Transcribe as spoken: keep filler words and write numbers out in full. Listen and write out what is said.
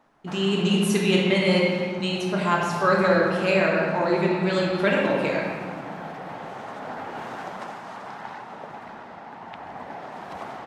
Indeed needs to be admitted, needs perhaps further care or even really critical care.